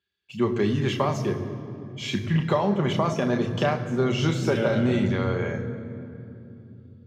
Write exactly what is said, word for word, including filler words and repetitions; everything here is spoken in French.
qui doit payer. Je pense que, je sais plus le compte, mais je pense qu'il y en avait quatre, là, juste cette année, là.